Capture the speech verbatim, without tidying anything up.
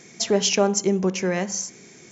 restaurants in Bucharest